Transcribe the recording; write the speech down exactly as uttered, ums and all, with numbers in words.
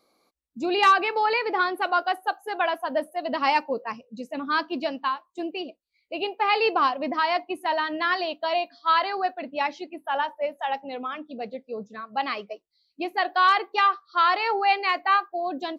जूली आगे बोले, विधानसभा का सबसे बड़ा सदस्य विधायक होता है जिसे वहां की जनता चुनती है, लेकिन पहली बार विधायक की सलाह न लेकर एक हारे हुए प्रत्याशी की सलाह से सड़क निर्माण की बजट योजना बनाई गई। ये सरकार क्या हारे हुए नेता को जन